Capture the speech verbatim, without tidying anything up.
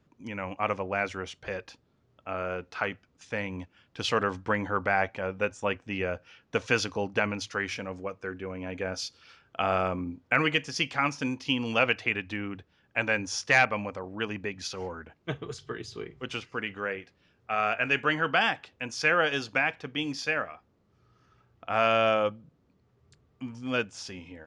you know, out of a Lazarus pit uh, type thing to sort of bring her back. Uh, that's like the uh, the physical demonstration of what they're doing, I guess. Um, and we get to see Constantine levitate a dude and then stab him with a really big sword. It was pretty sweet. Which was pretty great. Uh, and they bring her back, and Sarah is back to being Sarah. Uh, let's see here.